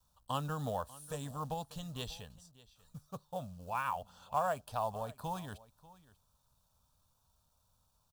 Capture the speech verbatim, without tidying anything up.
under more favorable conditions. Oh, wow. All right, cowboy, cool your...